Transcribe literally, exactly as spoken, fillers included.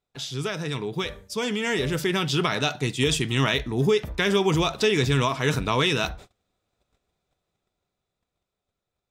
实在太像芦荟，所以鸣人也是非常直白的给角取名为芦荟。该说不说，这个形容还是很到位的。